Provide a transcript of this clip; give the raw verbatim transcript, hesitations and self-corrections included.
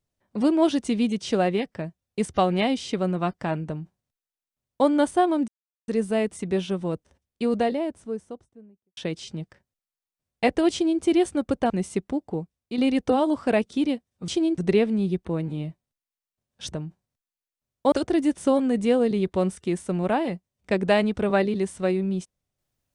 Вы можете видеть человека, исполняющего навакандам. Он на самом деле разрезает себе живот и удаляет свой собственный кишечник. Это очень интересно, потому что сиппуку или ритуалу харакири очень в Древней Японии. Что? Он традиционно делали японские самураи, когда они провалили свою миссию.